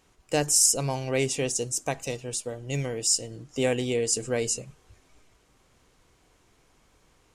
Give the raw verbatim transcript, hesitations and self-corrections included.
Deaths among racers and spectators were numerous in the early years of racing.